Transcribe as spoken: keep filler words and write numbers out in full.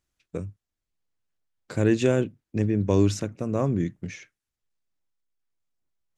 Karaciğer ne bileyim bağırsaktan daha mı büyükmüş?